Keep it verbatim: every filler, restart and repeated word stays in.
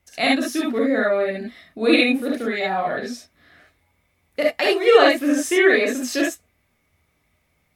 and a superheroine waiting for three hours. I realize this is serious, it's just...